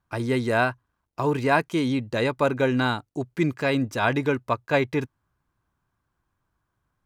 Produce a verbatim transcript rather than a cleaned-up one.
ಅಯ್ಯಯ್ಯ! ಅವ್ರ್ ಯಾಕೆ ಈ ಡಯಪರ್ಗಳ್ನ ಉಪ್ಪಿನ್ಕಾಯಿನ್ ಜಾಡಿಗಳ್ ಪಕ್ಕ ಇಟ್ಟಿರ್ತಾರೆ?